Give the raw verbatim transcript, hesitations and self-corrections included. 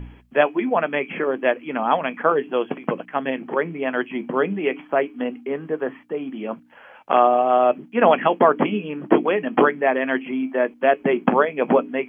that we want to make sure that, you know, I want to encourage those people to come in, bring the energy, bring the excitement into the stadium, uh, you know, and help our team to win and bring that energy that, that they bring of what makes